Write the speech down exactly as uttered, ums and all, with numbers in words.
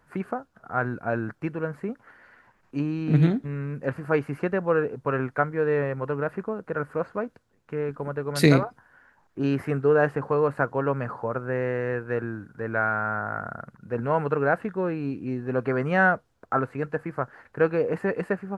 FIFA, al, al título en sí. Y Ujú. mm, el FIFA diecisiete por el, por el cambio de motor gráfico, que era el Frostbite, que como te Sí, comentaba. Y sin duda ese juego sacó lo mejor de, del, de la, del nuevo motor gráfico y, y de lo que venía a los siguientes FIFA. Creo que ese, ese FIFA